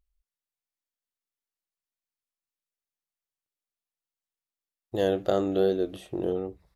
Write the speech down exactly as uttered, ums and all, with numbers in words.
Yani ben de öyle düşünüyorum.